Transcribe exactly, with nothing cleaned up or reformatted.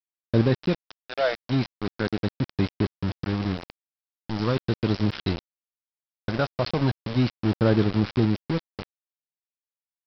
Когда сердце начинает действовать ради каких-то естественных проявлений, называется это размышление. Когда способность действовать ради размышлений сердца